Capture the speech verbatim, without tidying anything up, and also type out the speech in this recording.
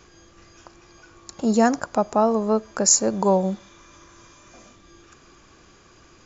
янг попал в кс гоу